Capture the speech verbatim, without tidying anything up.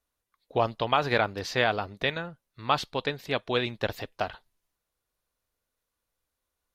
Cuanto más grande sea la antena, más potencia puede interceptar.